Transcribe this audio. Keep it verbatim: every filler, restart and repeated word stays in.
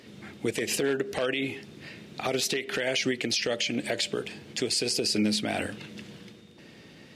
with a third-party, out-of-state crash reconstruction expert to assist us in this matter.